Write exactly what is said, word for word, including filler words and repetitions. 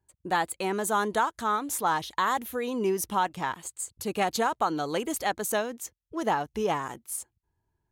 That's amazon.com slash ad-free news podcasts to catch up on the latest episodes without the ads.